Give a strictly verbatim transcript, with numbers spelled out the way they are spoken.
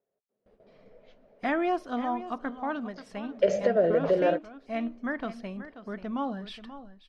Areas along Upper Parliament Saint and Grove Street and Myrtle Saint were demolished.